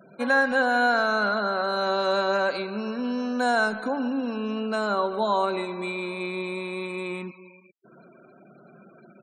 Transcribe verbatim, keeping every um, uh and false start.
لنا إنا كنا ظالمين